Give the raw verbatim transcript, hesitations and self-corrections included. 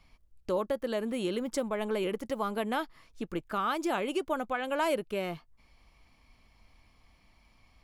தோட்டத்துல இருந்து எலுமிச்சம் பழங்கள எடுத்துட்டு வாங்கன்னா இப்படி காஞ்சு அழுகிப் போன பழங்களா இருக்கே.